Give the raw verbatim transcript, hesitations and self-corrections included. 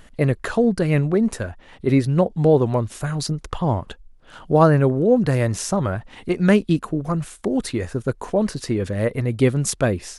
In a cold day in winter, it is not more than one thousandth part, while in a warm day in summer, it may equal one fortieth of the quantity of air in a given space.